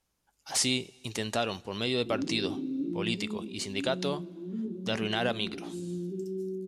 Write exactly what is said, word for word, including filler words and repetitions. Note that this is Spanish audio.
Así intentaron por medio de partidos políticos y sindicatos de arruinar a Micro.